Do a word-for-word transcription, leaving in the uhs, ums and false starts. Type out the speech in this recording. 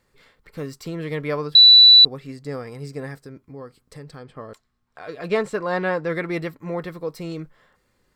because teams are going to be able to do what he's doing, and he's going to have to work ten times harder. Against Atlanta, they're going to be a diff- more difficult team.